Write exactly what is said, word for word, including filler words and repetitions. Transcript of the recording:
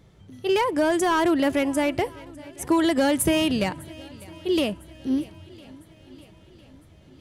ഇല്ല, ഗേൾസ് ആരും ഇല്ല ഫ്രണ്ട്സ് ആയിട്ട്? സ്കൂളിൽ ഗേൾസേ ഇല്ല ഇല്ലേ?